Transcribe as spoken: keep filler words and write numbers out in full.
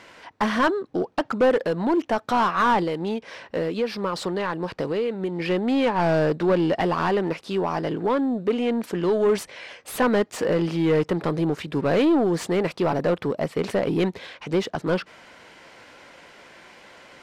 أهم وأكبر ملتقى عالمي يجمع صناع المحتوى من جميع دول العالم. نحكيه على ال one billion followers summit اللي يتم تنظيمه في دبي، وسنة نحكيه على دورته الثالثة أيام إحدى عشر اثناشر